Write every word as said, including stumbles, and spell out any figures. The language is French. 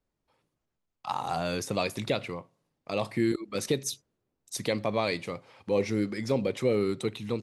Ah, ça va rester le cas, tu vois. Alors que au basket, c'est quand même pas pareil, tu vois. Bon, je, exemple, bah, tu vois, euh, toi, Cleveland,